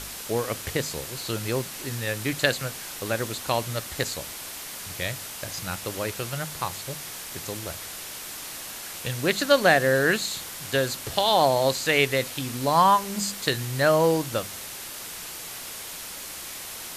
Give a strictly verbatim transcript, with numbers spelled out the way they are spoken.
or epistle. So in the old, in the New Testament, a letter was called an epistle. Okay, that's not the wife of an apostle; it's a letter. In which of the letters does Paul say that he longs to know the